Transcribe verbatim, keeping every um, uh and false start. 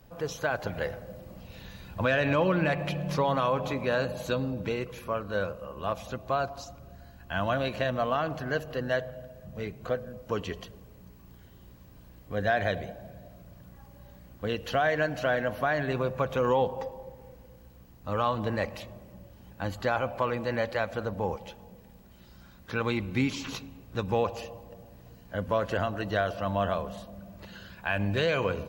The Saturday. And we had an old net thrown out to get some bait for the lobster pots. And when we came along to lift the net, we couldn't budge it. It was that heavy. We tried and tried, and finally we put a rope around the net and started pulling the net after the boat till we beached the boat about a hundred yards from our house. And there was